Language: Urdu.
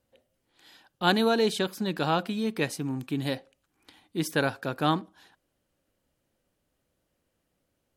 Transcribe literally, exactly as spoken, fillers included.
آنے والے شخص نے کہا کہ یہ کیسے ممکن ہے؟ اس طرح کا کام